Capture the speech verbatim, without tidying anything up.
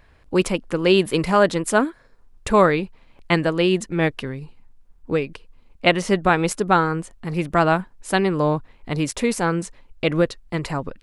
We take the Leeds Intelligencer, Tory, and the Leeds Mercury, Whig, edited by Mister Barnes and his brother, son-in-law, and his two sons, Edward and Talbot.